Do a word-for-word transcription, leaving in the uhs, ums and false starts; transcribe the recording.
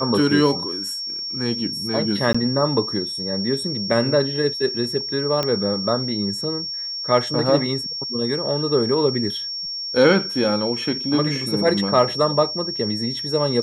sektörü yok. bakıyorsun. Ne gibi ne Sen gözüküyor? kendinden bakıyorsun. Yani diyorsun ki bende Hı. acı rese- reseptörü var ve ben, ben bir insanım. Karşımdaki de bir Aha. insan olduğuna göre onda da öyle olabilir. Evet, yani o şekilde Ama biz bu sefer düşünüyorum hiç ben. karşıdan bakmadık ya. Bizi hiçbir zaman